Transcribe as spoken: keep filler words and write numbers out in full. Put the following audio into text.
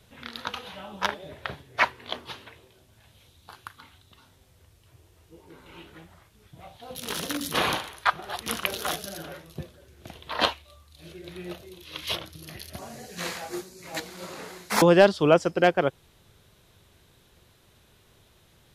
दो हज़ार सोलह सत्रह का